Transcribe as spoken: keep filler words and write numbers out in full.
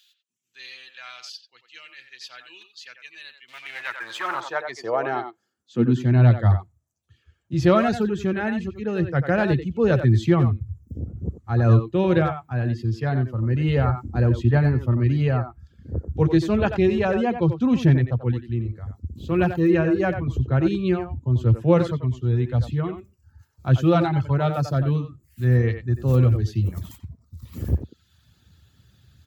de las cuestiones de salud se atienden en el primer nivel de atención, o sea que se van a solucionar acá. Y se van a solucionar, y yo quiero destacar al equipo de atención, a la doctora, a la licenciada en enfermería, a la auxiliar en enfermería, porque son las que día a día construyen esta policlínica. Son las que día a día, con su cariño, con su esfuerzo, con su dedicación, ayudan a mejorar la salud de, de todos los vecinos.